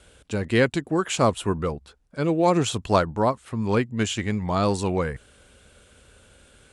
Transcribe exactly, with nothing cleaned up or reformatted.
Gigantic workshops were built, and a water supply brought from Lake Michigan miles away.